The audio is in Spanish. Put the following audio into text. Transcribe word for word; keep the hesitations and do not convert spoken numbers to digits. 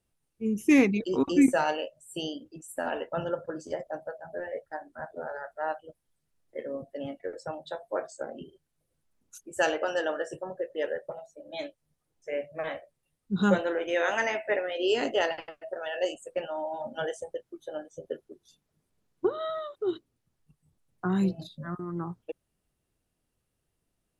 ¿En serio? Y, y Uy, sale, sí, y sale cuando los policías están tratando de calmarlo, de agarrarlo, pero tenían que usar mucha fuerza y, y sale cuando el hombre así como que pierde el conocimiento, se desmaya. ajá. Cuando lo llevan a la enfermería, ya la enfermera le dice que no, no le siente el pulso, no le siente el pulso. Ay, Sí, no, no.